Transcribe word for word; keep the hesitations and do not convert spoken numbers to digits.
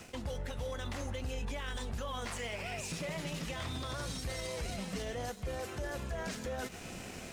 행복하고 난 불행해 가는 건데 재미가 많네.